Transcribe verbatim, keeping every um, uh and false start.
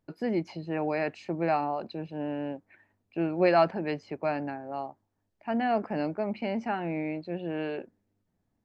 我自己其实我也吃不了，就是就是味道特别奇怪的奶酪，它那个可能更偏向于就是